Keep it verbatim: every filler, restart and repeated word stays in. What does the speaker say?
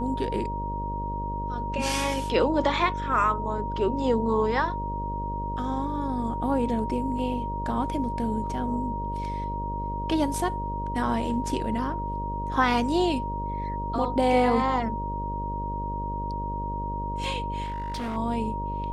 chị. Hò ca kiểu người ta hát hò mà kiểu nhiều người á. À, ôi lần đầu tiên em nghe có thêm một từ trong cái danh sách. Rồi em chịu rồi đó. Hòa nhé. Một Ok. đều. Rồi